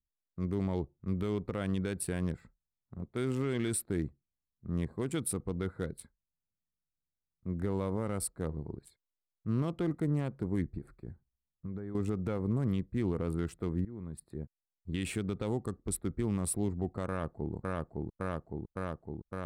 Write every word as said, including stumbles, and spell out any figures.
Думал, до утра не дотянешь. А ты жилистый. Не хочется подыхать?» Голова раскалывалась. Но только не от выпивки. Да и уже давно не пил, разве что в юности. Еще до того, как поступил на службу к оракулу. Оракул, оракул, оракул, оракул.